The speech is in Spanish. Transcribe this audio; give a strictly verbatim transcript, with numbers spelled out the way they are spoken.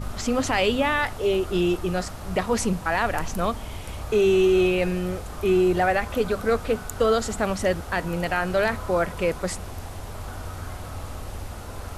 pusimos a ella y, y, y nos dejó sin palabras, ¿no? Y, y la verdad es que yo creo que todos estamos admirándola porque pues